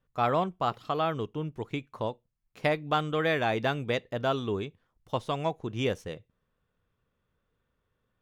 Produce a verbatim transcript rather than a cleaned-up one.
কাৰণ পাঠশালাৰ নতুন প্ৰশিক্ষক খেক বান্দৰে ৰাইডাং বেত এডাল লৈ ফচঙক সুধি আছে